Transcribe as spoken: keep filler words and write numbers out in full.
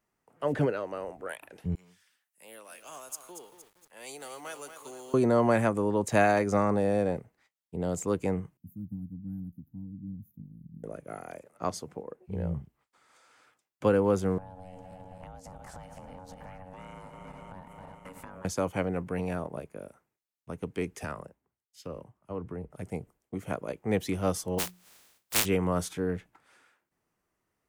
I'm coming out with my own brand. Mm-hmm. And you're like, oh, that's cool. And, you know, it might look cool. You know, it might have the little tags on it. And, you know, it's looking, it's looking like a brand that could probably be in a store. You're like, all right, I'll support, you know. But it wasn't really, it was exciting. It was a great event. I found myself having to bring out like a, like a big talent. So I would bring, I think we've had like Nipsey Hussle, D J Mustard,